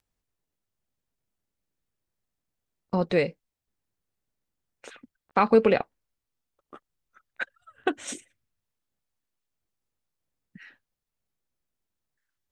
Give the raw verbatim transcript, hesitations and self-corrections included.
哦，对，发挥不了。